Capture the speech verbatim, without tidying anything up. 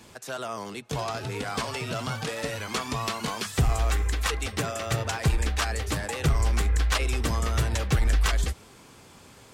I tell her only partly, I only love my bed and my mom, I'm sorry. fifty dub, I even got it tatted on me. eighty-one, they'll bring the crash.